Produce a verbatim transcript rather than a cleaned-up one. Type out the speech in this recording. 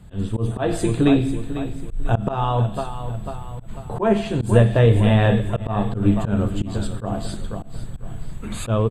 It was basically about questions that they had about the return of Jesus Christ. So